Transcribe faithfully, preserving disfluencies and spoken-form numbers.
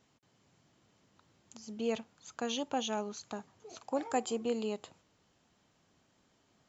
сбер скажи пожалуйста сколько тебе лет